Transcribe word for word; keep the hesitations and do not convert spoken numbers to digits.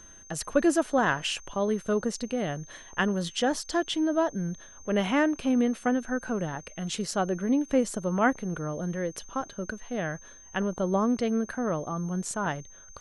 As quick as a flash, Polly focused again and was just touching the button when a hand came in front of her Kodak and she saw the grinning face of a Marken girl under its pot hook of hair and with a long dangling curl on one side,